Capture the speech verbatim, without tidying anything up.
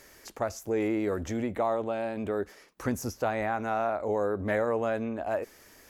Presley or Judy Garland or Princess Diana or Marilyn. Uh,